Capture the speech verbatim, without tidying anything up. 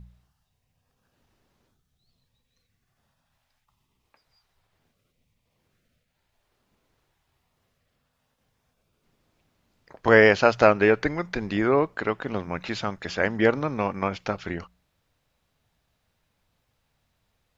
Pues hasta donde yo tengo entendido, creo que en los mochis, aunque sea invierno, no, no está frío.